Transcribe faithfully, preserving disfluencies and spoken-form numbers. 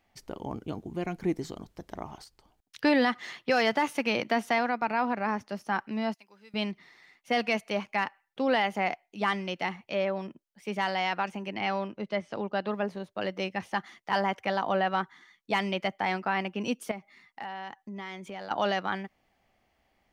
on jonkun verran kritisoinut tätä rahastoa. Kyllä, joo, ja tässäkin, tässä Euroopan rauhanrahastossa myös niin kuin hyvin selkeästi ehkä tulee se jännite E U:n sisällä ja varsinkin E U:n yhteisessä ulko- ja turvallisuuspolitiikassa tällä hetkellä oleva jännite, tai jonka ainakin itse äh, näen siellä olevan.